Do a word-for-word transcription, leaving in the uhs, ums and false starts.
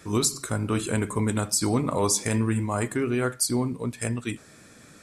Gerüst kann durch eine Kombination aus Henry-Michael-Reaktion und Henry